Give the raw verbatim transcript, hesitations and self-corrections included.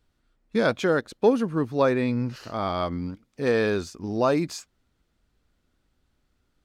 Yeah, sure. Exposure-proof lighting um, is light